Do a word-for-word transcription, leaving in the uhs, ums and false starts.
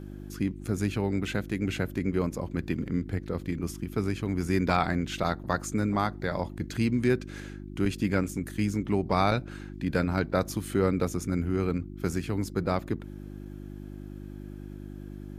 Industrieversicherungen beschäftigen, beschäftigen wir uns auch mit dem Impact auf die Industrieversicherung. Wir sehen da einen stark wachsenden Markt, der auch getrieben wird durch die ganzen Krisen global, die dann halt dazu führen, dass es einen höheren Versicherungsbedarf gibt.